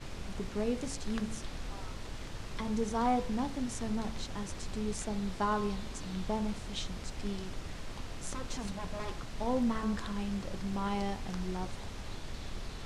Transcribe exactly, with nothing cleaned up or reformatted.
of the bravest youths, and desired nothing so much as to do some valiant and beneficent deed, such as would make all mankind admire and love him.